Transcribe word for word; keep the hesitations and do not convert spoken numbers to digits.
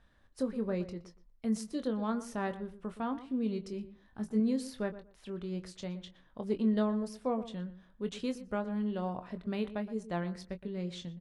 So he waited, and stood on one side with profound humility as the news swept through the exchange of the enormous fortune which his brother-in-law had made by his daring speculation.